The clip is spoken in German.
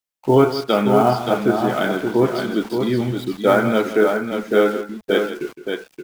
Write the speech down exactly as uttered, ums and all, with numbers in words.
Kurz danach hatte sie eine kurze Beziehung zu Daimler-Chef Dieter Zetsche.